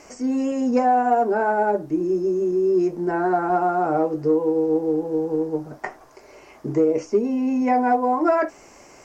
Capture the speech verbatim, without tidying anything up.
Росія бідна вдова, де сіяла вона